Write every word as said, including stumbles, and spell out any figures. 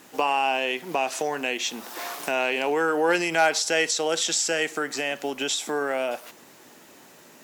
by by a foreign nation. Uh, you know, we're we're in the United States, so let's just say, for example, just for uh,